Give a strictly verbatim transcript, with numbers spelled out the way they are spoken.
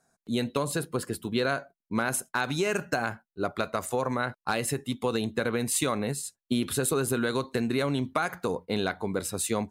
y entonces pues que estuviera más abierta la plataforma a ese tipo de intervenciones y pues eso desde luego tendría un impacto en la conversación